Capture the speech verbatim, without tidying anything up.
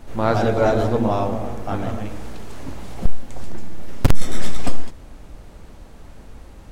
mas livrai-nos do mal. Amém.